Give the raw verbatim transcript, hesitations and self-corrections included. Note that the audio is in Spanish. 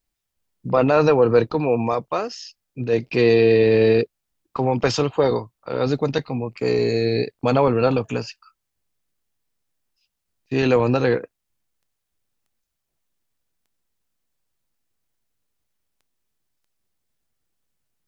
Van a devolver como mapas de que, como empezó el juego. Haz de cuenta como que van a volver a lo clásico. Sí, le van a reg-